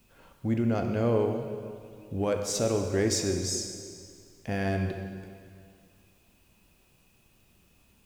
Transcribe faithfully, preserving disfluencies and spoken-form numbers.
We do not know what subtle graces and